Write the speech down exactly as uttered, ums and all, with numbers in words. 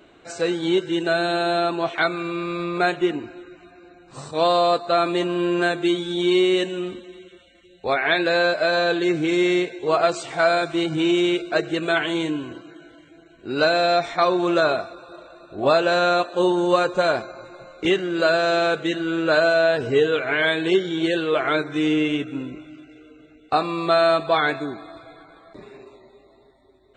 Sayyidina Muhammadin khatamin nabiyyin wa ala alihi wa ashabihi ajma'in. La hawla wa la quwwata illa billahil aliyyil azim. Amma ba'du.